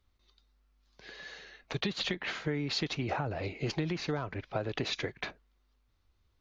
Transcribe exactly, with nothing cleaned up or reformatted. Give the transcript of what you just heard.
The district-free city Halle is nearly surrounded by the district.